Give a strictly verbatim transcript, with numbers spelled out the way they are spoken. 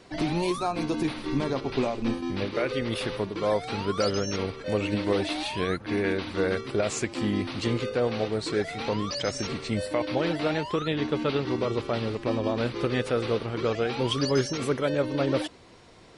Tych mniej znanych do tych mega popularnych. Najbardziej mi się podobało w tym wydarzeniu możliwość gry w klasyki. Dzięki temu mogłem sobie przypomnieć czasy dzieciństwa. Moim zdaniem turniej League of Legends był bardzo fajnie zaplanowany. Turniej C S G O trochę gorzej. Możliwość zagrania w najnowszym